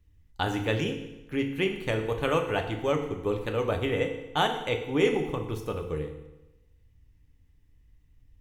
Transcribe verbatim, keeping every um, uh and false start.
আজিকালি কৃত্ৰিম খেলপথাৰত ৰাতিপুৱাৰ ফুটবল খেলৰ বাহিৰে আন একোৱেই মোক সন্তুষ্ট নকৰে